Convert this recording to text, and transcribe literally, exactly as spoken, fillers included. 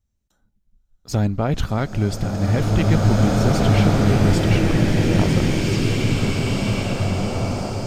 Sein Beitrag löste eine heftige publizistische und juristische Kontroverse aus.